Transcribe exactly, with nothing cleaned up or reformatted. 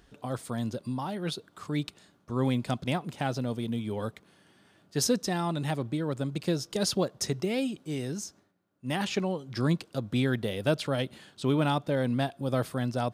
Our friends at Myers Creek Brewing Company out in Cazenovia, New York, to sit down and have a beer with them, because guess what? Today is National Drink a Beer Day. That's right. So we went out there and met with our friends out